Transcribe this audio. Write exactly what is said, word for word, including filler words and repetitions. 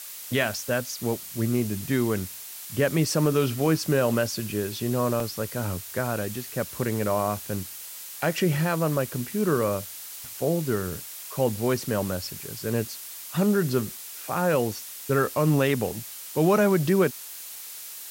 Yes, that's what we need to do, and get me some of those voicemail messages, you know, and I was like, oh God, I just kept putting it off. And I actually have on my computer a folder called voicemail messages, and it's hundreds of files that are unlabeled. But what I would do it